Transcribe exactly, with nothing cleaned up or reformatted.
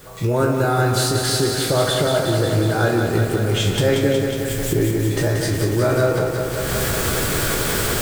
one nine six six Foxtrot is at United Information Tango. Here are your taxi for Roanoke.